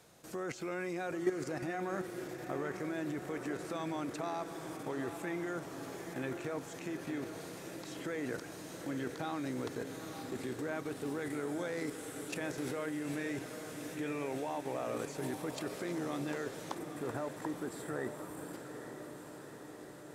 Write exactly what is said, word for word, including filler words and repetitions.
First, learning how to use the hammer, I recommend you put your thumb on top or your finger, and it helps keep you straighter when you're pounding with it. If you grab it the regular way, chances are you may get a little wobble out of it. So you put your finger on there to help keep it straight.